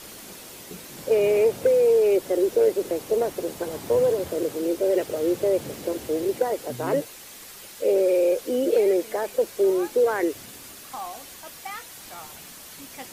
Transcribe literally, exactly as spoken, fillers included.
Este servicio de sustracción va a ser para todos los establecimientos de la provincia de gestión pública estatal, eh, y en el caso puntual